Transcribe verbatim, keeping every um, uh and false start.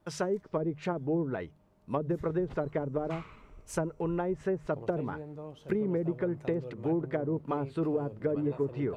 व्यावसायिक परीक्षा बोर्डलाई मध्य प्रदेश सरकारद्वारा सन् उन्नाइस सय सत्तर मा प्री मेडिकल टेस्ट बोर्डका रूपमा सुरुवात गरिएको थियो।